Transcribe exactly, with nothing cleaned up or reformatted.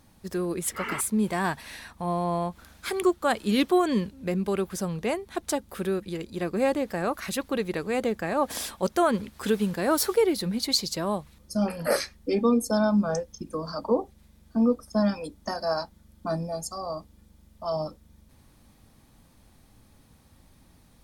도 있을 것 같습니다. 어, 한국과 일본 멤버로 구성된 합작 그룹이라고 해야 될까요? 가족 그룹이라고 해야 될까요? 어떤 그룹인가요? 소개를 좀 해주시죠. 전 일본 사람 말기도 하고 한국 사람 있다가 만나서 어,